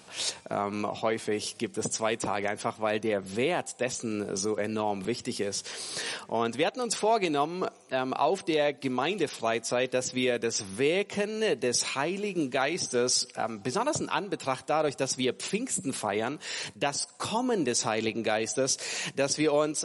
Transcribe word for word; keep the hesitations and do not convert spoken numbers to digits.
Ähm, häufig gibt es zwei Tage, einfach weil der Wert dessen so enorm wichtig ist. Und wir hatten uns vorgenommen, ähm, auf der Gemeindefreizeit, dass wir das Wirken des Heiligen Geistes, ähm, besonders in Anbetracht dadurch, dass wir Pfingsten feiern, das Kommen des Heiligen Geistes, dass wir uns